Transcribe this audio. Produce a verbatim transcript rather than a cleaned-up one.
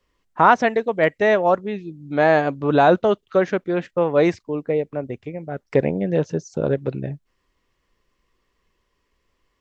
हाँ संडे को बैठते हैं, और भी मैं बुला लेता हूँ उत्कर्ष और पीयूष को, वही स्कूल का ही अपना देखेंगे, बात करेंगे जैसे सारे बंदे हैं।